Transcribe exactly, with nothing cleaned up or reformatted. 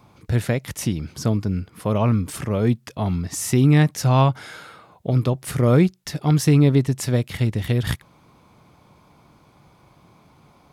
perfekt sein, sondern vor allem Freude am Singen zu haben und auch die Freude am Singen wieder zu wecken in der Kirche.